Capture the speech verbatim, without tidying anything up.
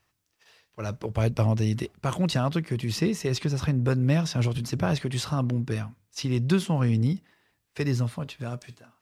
Voilà, pour parler de parentalité. Par contre, il y a un truc que tu sais, c'est est-ce que ça sera une bonne mère si un jour tu te sépares, est-ce que tu seras un bon père? Si les deux sont réunis, fais des enfants et tu verras plus tard.